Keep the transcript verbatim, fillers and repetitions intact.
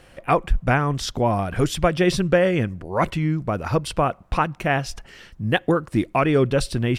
Outbound Squad, hosted by Jason Bay and brought to you by the HubSpot Podcast Network, the audio destination